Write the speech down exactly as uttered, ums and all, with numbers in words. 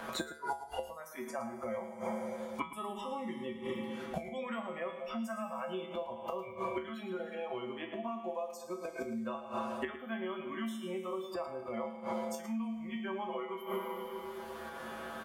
벗어날 수 있지 않을까요? 문자로 황원규님, 공공의료 하면 환자가 많이 있던 어떤 의료진들에게 월급이 꼬박꼬박 지급될 겁니다. 이렇게 되면 의료 수준이 떨어지지 않을까요? 지금도 국립병원 월급